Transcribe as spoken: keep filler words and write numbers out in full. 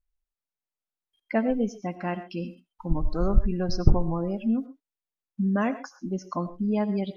Cabe destacar que, como todo filósofo moderno, Marx desconfía abiertamente